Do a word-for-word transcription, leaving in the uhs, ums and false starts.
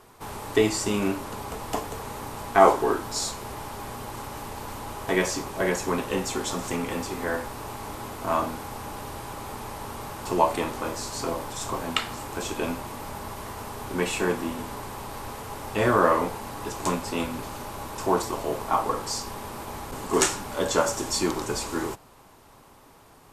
facing outwards. I guess you, I guess you want to insert something into here um, to lock it in place. So just go ahead and push it in. And make sure the arrow is pointing towards the hole outwards. Go adjust it too with the screw.